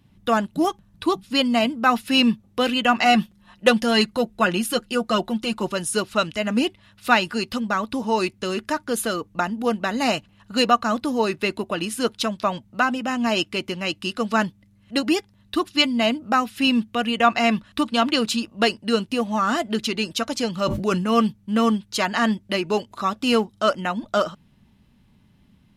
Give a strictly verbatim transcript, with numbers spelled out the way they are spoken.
toàn quốc thuốc viên nén bao phim Peridom M. Đồng thời, Cục Quản lý Dược yêu cầu Công ty Cổ phần Dược phẩm Tenamid phải gửi thông báo thu hồi tới các cơ sở bán buôn bán lẻ, gửi báo cáo thu hồi về Cục Quản lý Dược trong vòng ba mươi ba ngày kể từ ngày ký công văn. Được biết, thuốc viên nén bao phim Peridom M thuộc nhóm điều trị bệnh đường tiêu hóa được chỉ định cho các trường hợp buồn nôn, nôn, chán ăn, đầy bụng, khó tiêu, ợ nóng, ợ